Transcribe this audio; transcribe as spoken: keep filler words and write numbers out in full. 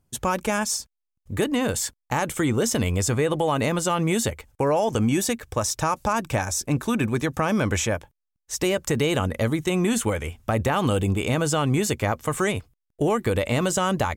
podcasts? Good news. Ad-free listening is available on Amazon Music for all the music plus top podcasts included with your Prime membership. Stay up to date on everything newsworthy by downloading the Amazon Music app for free or go to amazon dot